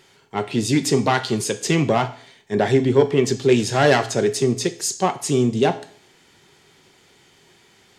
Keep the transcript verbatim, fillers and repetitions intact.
acquiesced back in September, and that he'll be hoping to play his high after the team takes part in the up